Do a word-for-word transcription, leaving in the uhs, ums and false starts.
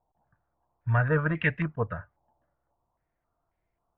Μα δε βρήκε τίποτα.